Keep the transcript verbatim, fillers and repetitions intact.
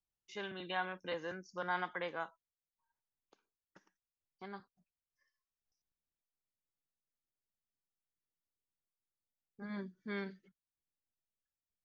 Social media में presence बनाना पड़ेगा, है ना। हम्म हम्म